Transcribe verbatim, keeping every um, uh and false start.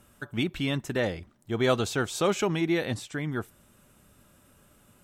V P N today. You'll be able to surf social media and stream your